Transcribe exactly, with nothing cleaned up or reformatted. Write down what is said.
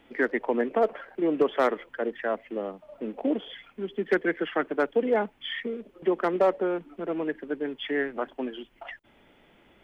Cred că e comentat, e un dosar care se află în curs, justiția trebuie să-și facă datoria și deocamdată rămâne să vedem ce va spune justiția.